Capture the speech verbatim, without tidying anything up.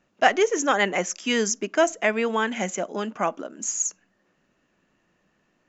But this is not an excuse because everyone has their own problems.